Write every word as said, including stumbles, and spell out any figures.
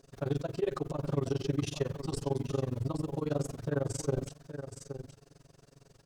Także taki ekopatrol rzeczywiście został uzbrojony w nowy pojazd. Teraz, teraz